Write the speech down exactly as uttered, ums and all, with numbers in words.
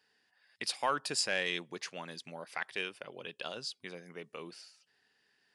It's hard to say which one is more effective at what it does, because I think they both